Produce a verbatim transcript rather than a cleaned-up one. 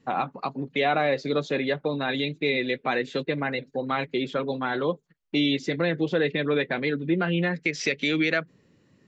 a, a putear, a decir groserías con alguien que le pareció que manejó mal, que hizo algo malo. Y siempre me puso el ejemplo de Camilo. ¿Tú te imaginas que si aquí hubiera